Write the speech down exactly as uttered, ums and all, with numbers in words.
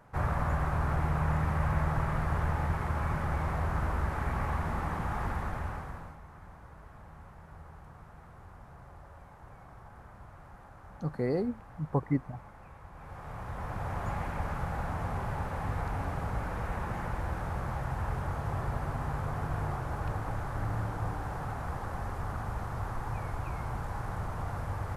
Ok, un poquito.